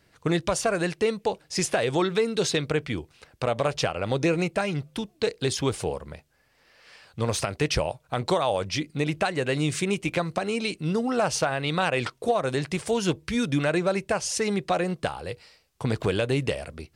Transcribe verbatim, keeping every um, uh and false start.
Con il passare del tempo si sta evolvendo sempre più per abbracciare la modernità in tutte le sue forme. Nonostante ciò, ancora oggi, nell'Italia degli infiniti campanili, nulla sa animare il cuore del tifoso più di una rivalità semiparentale come quella dei derby.